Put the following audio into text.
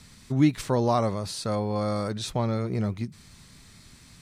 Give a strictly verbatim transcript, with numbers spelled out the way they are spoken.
week for a lot of us. So uh, I just want to, you know, get,